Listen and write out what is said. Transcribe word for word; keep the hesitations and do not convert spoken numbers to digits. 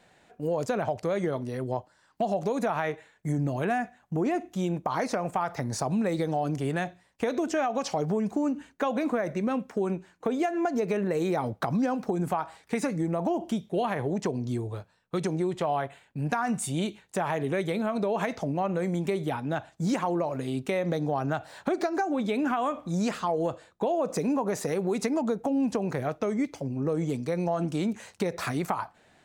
我真係學到一樣嘢喎！我學到就係原來咧，每一件擺上法庭審理嘅案件咧，其實到最後個裁判官究竟佢係點樣判，佢因乜嘢嘅理由咁樣判法，其實原來嗰個結果係好重要嘅。佢仲要在唔單止就係嚟到影響到喺同案裡面嘅人啊，以後落嚟嘅命運啊，佢更加會影響以後啊嗰個整個嘅社會、整個嘅公眾其實對於同類型嘅案件嘅睇法。